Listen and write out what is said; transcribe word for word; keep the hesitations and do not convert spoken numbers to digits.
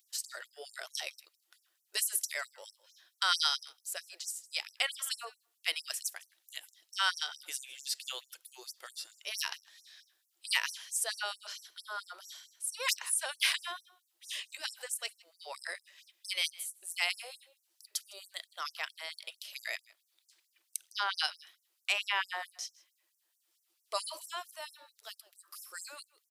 start a war. Like, this is terrible. Um, so he just, yeah. And also, Benny was his friend. Yeah. Um, He's, you just killed the coolest person. Yeah. Yeah. So, um, so yeah. So now you have this, like, war. And it's Zay between Knockout Ned and Carrot. Um, and both of them, like, recruit